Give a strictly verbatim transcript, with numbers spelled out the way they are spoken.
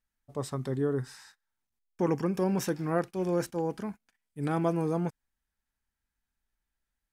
etapas anteriores. Por lo pronto vamos a ignorar todo esto otro y nada más nos damos